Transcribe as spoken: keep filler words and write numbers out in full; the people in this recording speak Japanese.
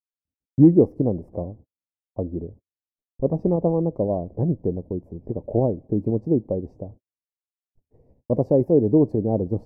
遊戯王好きなんですか？歯切れ。私の頭の中は、何言ってんだこいつ。てか怖いという気持ちでいっぱいでした。私は急いで道中にある女子